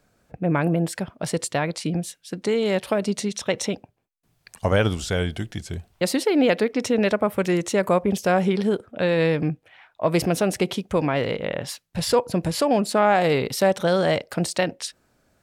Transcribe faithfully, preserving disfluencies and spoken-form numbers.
med mange mennesker og sætte stærke teams. Så det jeg tror jeg, de, de tre ting. Og hvad er det, du er særlig dygtig til? Jeg synes egentlig, jeg er dygtig til netop at få det til at gå op i en større helhed. Øhm, og hvis man sådan skal kigge på mig øh, person, som person, så, øh, så er jeg drevet af konstant